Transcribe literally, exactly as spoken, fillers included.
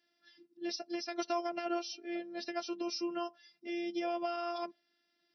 Les, les ha costado ganaros, en este caso dos uno, eh, llevaba